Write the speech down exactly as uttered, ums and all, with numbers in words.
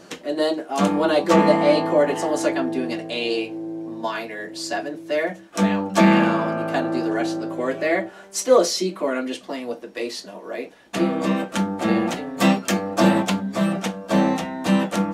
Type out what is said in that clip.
And then um, when I go to the A chord, it's almost like I'm doing an A minor seventh there. Bam, bam, and you kind of do the rest of the chord there. It's still a C chord, I'm just playing with the bass note, right?